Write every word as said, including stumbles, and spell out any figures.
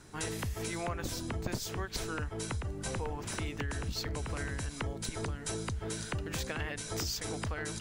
If you want to, this works for both either single player and multiplayer. We're just gonna head to single player.